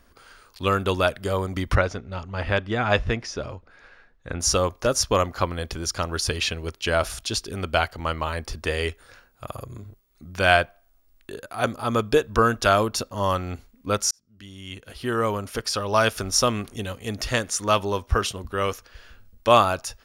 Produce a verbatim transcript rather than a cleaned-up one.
learn to let go and be present, not in my head? Yeah, I think so. And so that's what I'm coming into this conversation with Jeff, just in the back of my mind today, um, that I'm I'm a bit burnt out on let's be a hero and fix our life and some, you know, intense level of personal growth. But